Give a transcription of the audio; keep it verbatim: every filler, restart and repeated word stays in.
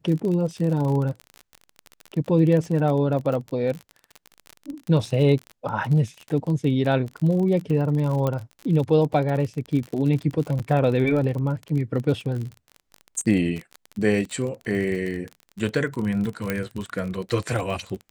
¿qué puedo hacer ahora? ¿Qué podría hacer ahora para poder, no sé, ay, necesito conseguir algo? ¿Cómo voy a quedarme ahora? Y no puedo pagar ese equipo. Un equipo tan caro debe valer más que mi propio sueldo. Sí, de hecho, eh, yo te recomiendo que vayas buscando otro trabajo.